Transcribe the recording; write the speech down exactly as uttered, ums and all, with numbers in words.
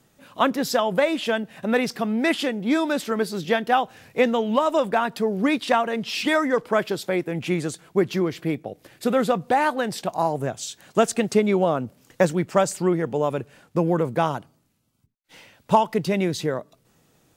unto salvation, and that He's commissioned you, Mister and Missus Gentile, in the love of God to reach out and share your precious faith in Jesus with Jewish people. So there's a balance to all this. Let's continue on as we press through here, beloved, the Word of God. Paul continues here.